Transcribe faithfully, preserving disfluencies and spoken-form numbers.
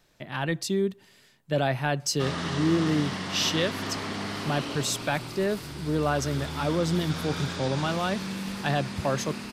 attitude that I had to really shift my perspective, realizing that I wasn't in full control of my life. I had partial